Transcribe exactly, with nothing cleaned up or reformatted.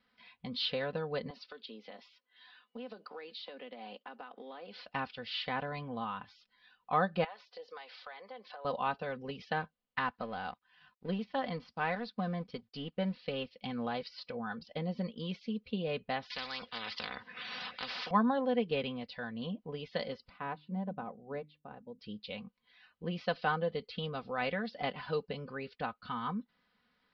and share their witness for Jesus. We have a great show today about life after shattering loss. Our guest is my friend and fellow author Lisa Appelo. Lisa inspires women to deepen faith in life's storms and is an E C P A best-selling author. A former litigating attorney, Lisa is passionate about rich Bible teaching. Lisa founded a team of writers at hope in grief dot com.